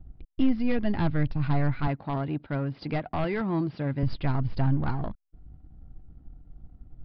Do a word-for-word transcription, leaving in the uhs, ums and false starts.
Easier than ever to hire high-quality pros to get all your home service jobs done well.